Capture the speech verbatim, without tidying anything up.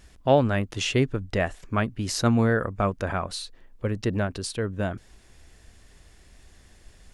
All night the shape of death might be somewhere about the house, but it did not disturb them.